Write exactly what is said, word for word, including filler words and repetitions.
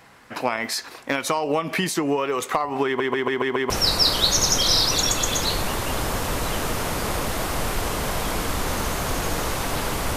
planks, and it's all one piece of wood. It was probably